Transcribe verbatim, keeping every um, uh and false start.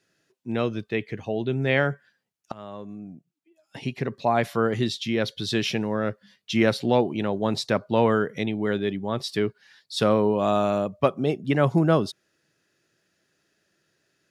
know that they could hold him there. Um, he could apply for his G S position or a G S low, you know, one step lower anywhere that he wants to. So, uh, but maybe, you know, who knows?